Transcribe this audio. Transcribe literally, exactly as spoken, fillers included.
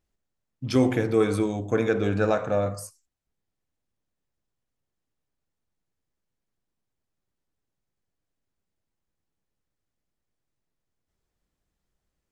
Joker dois, o Coringa dois, de Lacroix.